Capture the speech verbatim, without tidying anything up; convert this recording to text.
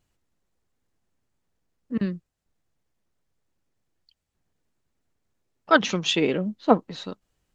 Hum. Quantos filmes saíram? Sabe isso?